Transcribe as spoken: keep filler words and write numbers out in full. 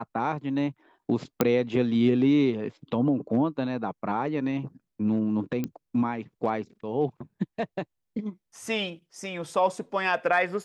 à tarde, né? Os prédios ali, eles tomam conta, né, da praia, né? Não, não tem mais quase sol. Sim, sim, o sol se põe atrás dos